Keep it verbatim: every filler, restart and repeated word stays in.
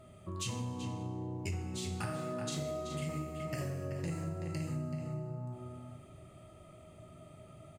G H I J K L M N